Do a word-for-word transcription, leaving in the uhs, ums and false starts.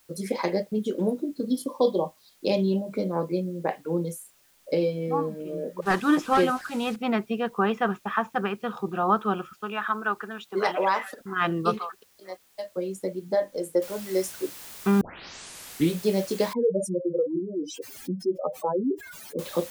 تضيفي حاجات من دي وممكن تضيفي خضرة، يعني ممكن عودين بقدونس ممكن، آآ البقدونس هو اللي ممكن يدّي نتيجة كويسة، بس حاسة بقية الخضروات والّا فاصوليا حمرا وكده مش هتبقى لأ لايقة وعارفة مع إيه اللي البطاطس. بيدّي نتيجة كويسة جدًا؟ الزيتون الأسود. إمم. بيدّي نتيجة حلوة بس ما تضربيهوش، أنتِ تقطّعيه وتحطّيه